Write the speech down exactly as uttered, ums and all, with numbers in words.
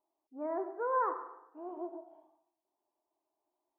有树。